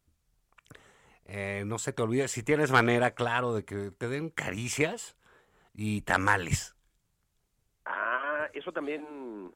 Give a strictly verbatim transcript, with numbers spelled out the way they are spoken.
Eh, no se te olvide, si tienes manera, claro, de que te den caricias y tamales. Ah, eso también